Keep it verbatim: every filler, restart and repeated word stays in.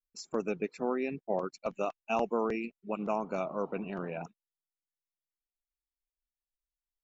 is for the Victorian part of the Albury-Wodonga urban area.